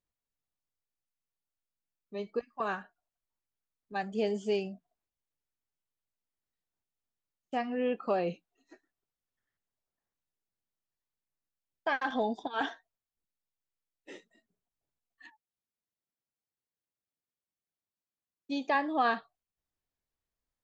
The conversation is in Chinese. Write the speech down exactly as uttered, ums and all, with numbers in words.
玫瑰花、满天星、向日葵、大红花、鸡蛋花。